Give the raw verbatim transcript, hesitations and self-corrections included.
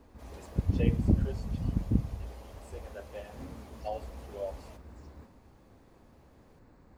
ist mit James Christie, dem Leadsänger der Band, Thousand Floors.